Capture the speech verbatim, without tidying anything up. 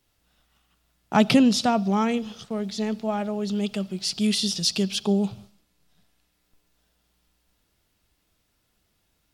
I couldn't stop lying. For example, I'd always make up excuses to skip school.